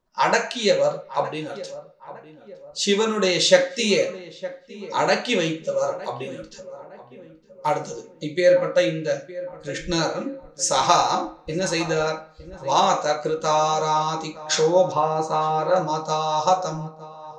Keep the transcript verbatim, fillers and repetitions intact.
அடக்கியவர் அப்படின்னு அர்த்தம். சிவனுடைய சக்தியை அடக்கி வைத்தவர் அப்படின்னு அர்த்தம். அடுத்தது இப்பேற்பட்ட இந்த கிருஷ்ணர் சஹா என்ன செய்தார்? வாத கிருதாராதி க்ஷோபாசார மதாஹதம்